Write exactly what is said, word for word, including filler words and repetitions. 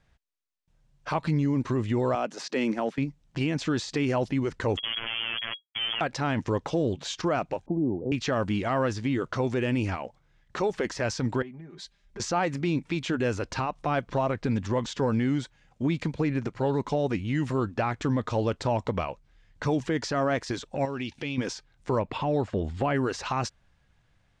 How can you improve your odds of staying healthy? The answer is stay healthy with COVID. Got time for a cold, strep, a flu, H R V, R S V, or COVID anyhow? Cofix has some great news. Besides being featured as a top five product in the drugstore news, we completed the protocol that you've heard Doctor McCullough talk about. Cofix R X is already famous for a powerful virus hostile